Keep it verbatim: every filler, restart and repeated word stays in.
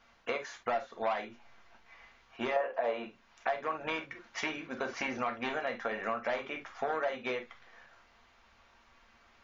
x plus y. Here I I don't need three because three is not given, I don't write it. four I get